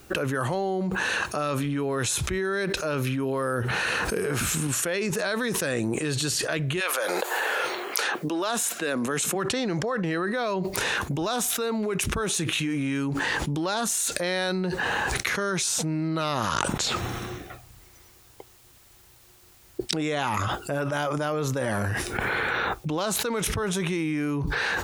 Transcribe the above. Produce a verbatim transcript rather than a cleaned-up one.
of your home, of your spirit, of your faith. Everything is just a given. Bless them. Verse fourteen, important. Here we go. Bless them which persecute you. Bless and curse not. Yeah, uh, that that was there. Bless them which persecute you.